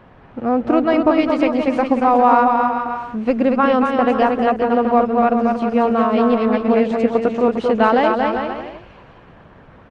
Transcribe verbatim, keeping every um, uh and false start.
No, trudno im powiedzieć, jak się zachowała. Wygrywając te regaty, na pewno byłaby bardzo zdziwiona i nie wiem, jak moje życie potoczyłoby się dalej.